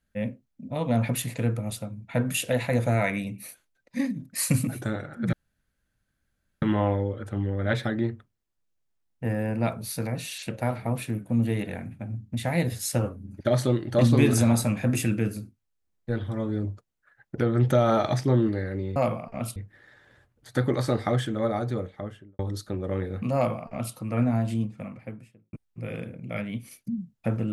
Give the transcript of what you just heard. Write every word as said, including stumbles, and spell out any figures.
إيه؟ اه ما بحبش الكريب مثلا، ما بحبش اي حاجه فيها عجين. انت طب ما هو طب ما هو العيش عجين. آه لا، بس العيش بتاع الحواوشي بيكون غير يعني، فاهم؟ مش عارف السبب. انت اصلا انت البيتزا اصلا مثلا ما بحبش البيتزا. يا نهار ابيض. طب انت اصلا يعني لا أس- بتاكل اصلا الحواوشي اللي هو العادي ولا الحواوشي اللي هو الاسكندراني ده؟ لا اسكندراني عجين، فانا ما بحبش ال- العجين. بحب